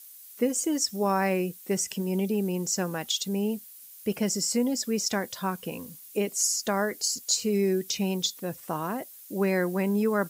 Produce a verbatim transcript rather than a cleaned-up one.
This is why this community means so much to me, because as soon as we start talking, it starts to change the thought where when you are